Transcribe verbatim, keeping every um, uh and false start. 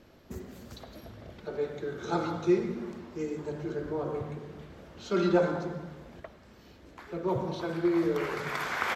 Avec gravité et naturellement avec solidarité. D'abord pour saluer... Euh